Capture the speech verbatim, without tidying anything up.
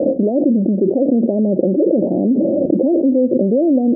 Leute, die diese Technik damals entwickelt haben, die konnten sich in dem Moment